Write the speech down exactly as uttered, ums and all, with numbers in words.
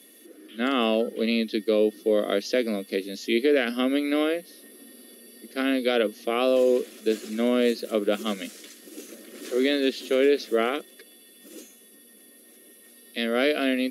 Now we need to go for our second location. So you hear that humming noise? You kind of got to follow the noise of the humming. So we're going to destroy this rock. And right underneath